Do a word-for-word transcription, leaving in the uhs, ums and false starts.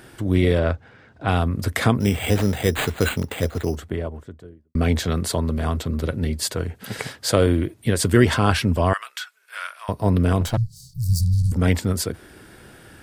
where um, the company hasn't had sufficient capital to be able to do maintenance on the mountain that it needs to. Okay. So, you know, it's a very harsh environment uh, on the mountain. Maintenance